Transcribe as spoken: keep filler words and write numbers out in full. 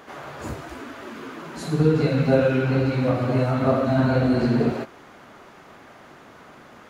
सूरत के अंदर की वाक़या अपना